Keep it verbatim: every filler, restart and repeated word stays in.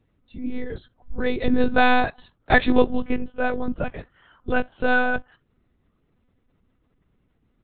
two years, right into that. Actually, we'll, we'll get into that one second. Let's, uh,